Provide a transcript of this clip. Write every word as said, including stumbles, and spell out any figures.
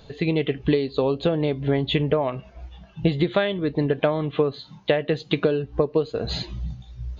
designated place, also named mentioned on, is defined within the town for statistical purposes.